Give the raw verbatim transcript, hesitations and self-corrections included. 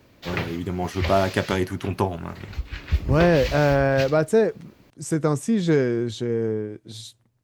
Ouais, évidemment, je veux pas accaparer tout ton temps, hein. Ouais, euh, bah tu sais, ces temps-ci, je, je, je-